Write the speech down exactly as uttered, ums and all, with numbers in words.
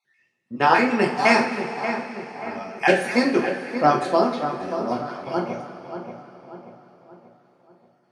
Nine and a half. Uh, at the end of it, proud sponsor.